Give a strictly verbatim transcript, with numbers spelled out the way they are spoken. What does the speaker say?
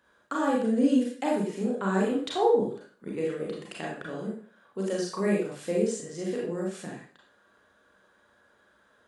I believe everything I am told, reiterated the caterpillar, with as grave a face as if it were a fact.